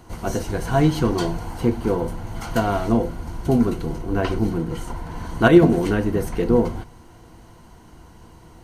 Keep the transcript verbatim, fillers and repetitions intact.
私が最初の説教したの本文と同じ本文です。内容も同じですけど、